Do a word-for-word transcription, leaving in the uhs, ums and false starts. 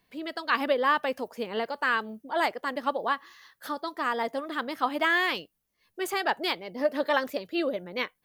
พี่ไม่ต้องการให้เบลล่าไปถกเถียงอะไรก็ตามอะไรก็ตามที่เขาบอกว่าเขาต้องการอะไรต้องทำให้เขาให้ได้ไม่ใช่แบบเนี่ยเนี่ยเธอเธอกำลังเถียงพี่อยู่เห็นไหมเนี่ย